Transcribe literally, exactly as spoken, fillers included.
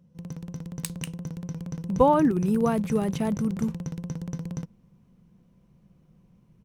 Bọ́ọ̀lù níwájú ajá dúdú.